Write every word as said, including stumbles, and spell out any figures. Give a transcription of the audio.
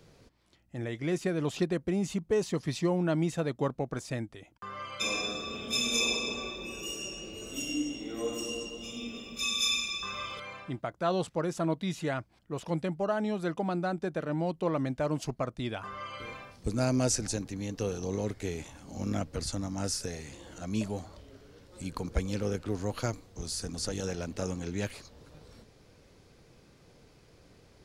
En la iglesia de los Siete Príncipes se ofició una misa de cuerpo presente. Impactados por esta noticia, los contemporáneos del comandante Terremoto lamentaron su partida. Pues nada más el sentimiento de dolor que una persona más, eh, amigo y compañero de Cruz Roja, pues se nos haya adelantado en el viaje.